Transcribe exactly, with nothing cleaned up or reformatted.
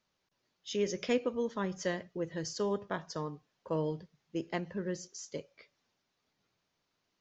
She is a capable fighter with her sword baton called the Emperor's Stick.